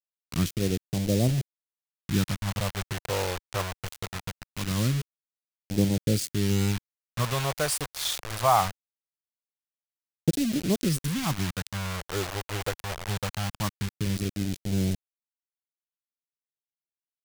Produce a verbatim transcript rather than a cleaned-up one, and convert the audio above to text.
na środek Chamberlain. Ja tak naprawdę tylko chciałbym też sobie tak podałem. Do notesu... No do notesu dwa. Notes dwa był takim, był takim, był taką okładką, którą zrobiliśmy